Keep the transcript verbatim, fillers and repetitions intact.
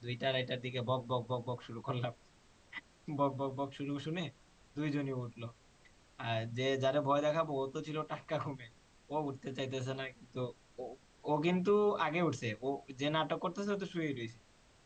দুইটা আড়াইটার দিকে বক বক বক বক শুরু করলাম। বক বক বক শুরু শুনে দুইজনই উঠলো। আর যে যারে ভয় দেখাবো ও তো ছিল টাটকা ঘুমে, ও উঠতে চাইতেছে না, কিন্তু ও ও কিন্তু আগে উঠছে, ও যে নাটক করতেছে ও তো শুয়ে রয়েছে।